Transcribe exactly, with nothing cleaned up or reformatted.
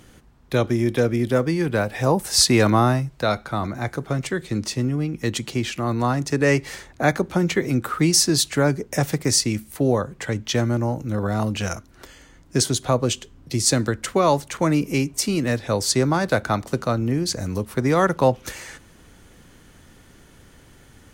w w w dot health c m i dot com. Acupuncture continuing education online today. Acupuncture increases drug efficacy for trigeminal neuralgia. This was published December twelfth, twenty eighteen at health c m i dot com. Click on news and look for the article.